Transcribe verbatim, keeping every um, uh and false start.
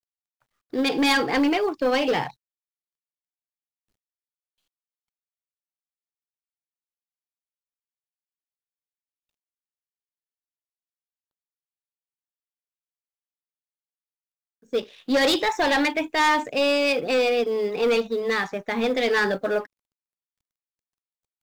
Me, me- a mí me gustó bailar. Sí. Y ahorita solamente estás eh, en, en el gimnasio, estás entrenando, por lo